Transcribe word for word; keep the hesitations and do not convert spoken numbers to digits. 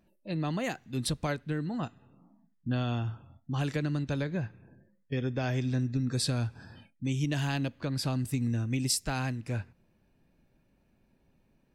And mamaya, dun sa partner mo nga, na mahal ka naman talaga. Pero dahil nandun ka sa may hinahanap kang something na may listahan ka,